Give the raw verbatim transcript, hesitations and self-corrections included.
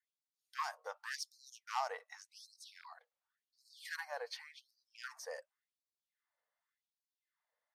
But the best part about it is the easy part. You kinda gotta change your mindset.